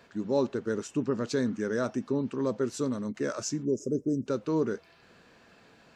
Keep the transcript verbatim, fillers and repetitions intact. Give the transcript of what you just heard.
più volte per stupefacenti e reati contro la persona, nonché assiduo frequentatore